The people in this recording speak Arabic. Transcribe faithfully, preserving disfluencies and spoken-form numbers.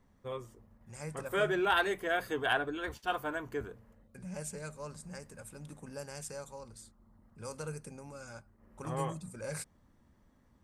بتهزر. نهايه ما كفايه الافلام بالله عليك يا اخي، على بالله عليك مش هعرف انام كده. نهايه سيئه خالص، نهايه الافلام دي كلها نهايه سيئه خالص، اللي هو درجه ان هم كلهم اه. بيموتوا في الاخر.